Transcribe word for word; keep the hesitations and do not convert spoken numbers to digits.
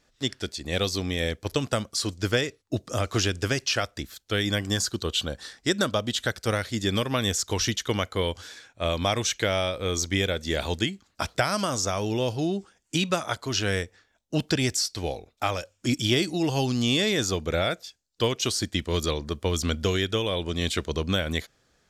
nikto ti nerozumie. Potom tam sú dve, akože dve čaty, to je inak neskutočné. Jedna babička, ktorá ide normálne s košičkom ako Maruška zbierať jahody a tá má za úlohu iba akože utrieť stôl. Ale jej úlohou nie je zobrať to, čo si ty povedal, povedzme dojedol alebo niečo podobné a nech